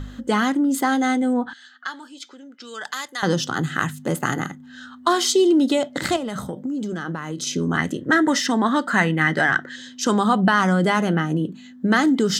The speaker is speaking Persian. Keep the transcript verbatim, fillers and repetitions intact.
در میزنن و اما هیچ کدوم جرئت نداشتن حرف بزنن. آشیل میگه خیلی خوب، میدونم برای چی اومدین، من با شماها کاری ندارم، شماها برادر منین، من دشمن